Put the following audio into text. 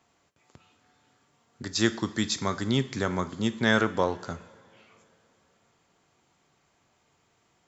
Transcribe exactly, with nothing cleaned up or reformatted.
где купить магнит для магнитная рыбалка